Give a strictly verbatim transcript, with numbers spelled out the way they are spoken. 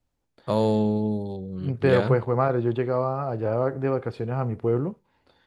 Oh, Pero ya. pues, fue madre, yo llegaba allá de vacaciones a mi pueblo.